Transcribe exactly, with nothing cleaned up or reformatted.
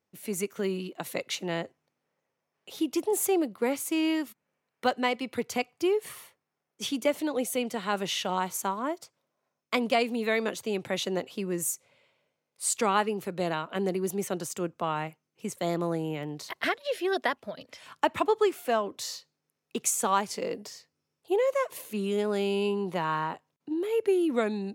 physically affectionate. He didn't seem aggressive, but maybe protective. He definitely seemed to have a shy side and gave me very much the impression that he was striving for better and that he was misunderstood by his family. And how did you feel at that point? I probably felt excited. You know that feeling that maybe rom-